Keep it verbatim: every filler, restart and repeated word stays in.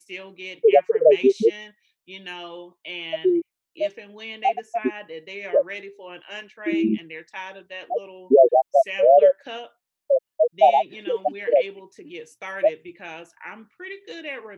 still get information, you know, and if and when they decide that they are ready for an entree and they're tired of that little sampler cup, then, you know, we're able to get started because I'm pretty good at